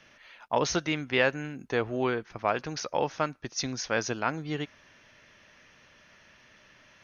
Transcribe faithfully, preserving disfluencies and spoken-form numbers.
Außerdem werden der hohe Verwaltungsaufwand beziehungsweise langwierige